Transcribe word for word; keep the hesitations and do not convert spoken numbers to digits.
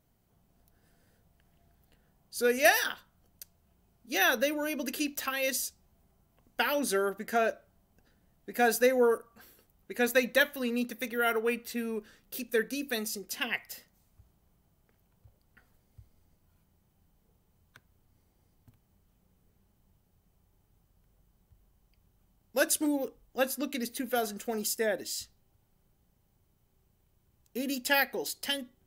So yeah, yeah, they were able to keep Tyus Bowser because because they were because they definitely need to figure out a way to keep their defense intact. Let's move. Let's look at his two thousand twenty status. eighty tackles, ten